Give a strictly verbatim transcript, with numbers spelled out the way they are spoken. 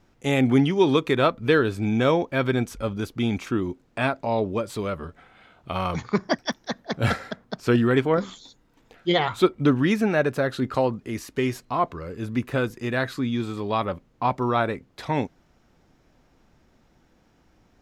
And when you will look it up, there is no evidence of this being true at all whatsoever. Um, so you ready for it? Yeah. So the reason that it's actually called a space opera is because it actually uses a lot of operatic tone.